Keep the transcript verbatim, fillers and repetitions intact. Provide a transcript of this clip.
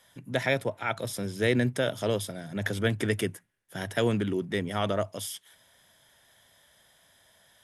ده حاجه توقعك اصلا ازاي، ان انت خلاص انا انا كسبان كده كده، فهتهون باللي قدامي، هقعد ارقص.